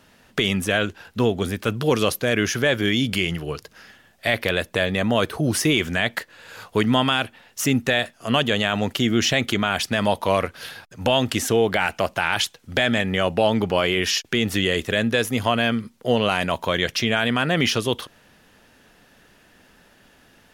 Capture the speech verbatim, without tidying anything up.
pénzzel dolgozni, tehát borzasztó erős vevő igény volt. El kellett telnie majd húsz évnek, hogy ma már szinte a nagyanyámon kívül senki más nem akar banki szolgáltatást, bemenni a bankba és pénzügyeit rendezni, hanem online akarja csinálni, már nem is az otthon.